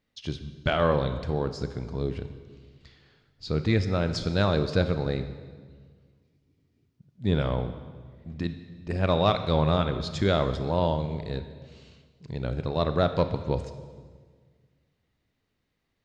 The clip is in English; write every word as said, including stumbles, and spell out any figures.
It's just barreling towards the conclusion. So D S nine's finale was definitely, you know, did, it had a lot going on. It was two hours long. It, you know, did a lot of wrap up of both